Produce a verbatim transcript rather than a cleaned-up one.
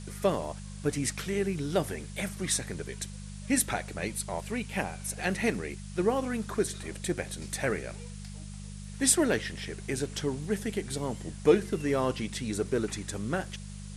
far, but he's clearly loving every second of it. His packmates are three cats and Henry, the rather inquisitive Tibetan Terrier. This relationship is a terrific example both of the R G T's ability to match